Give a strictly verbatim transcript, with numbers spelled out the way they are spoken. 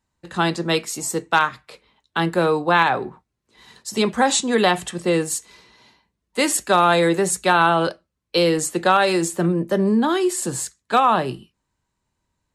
It kind of makes you sit back and go, wow. So the impression you're left with is this guy or this gal is, the guy is the, the nicest guy.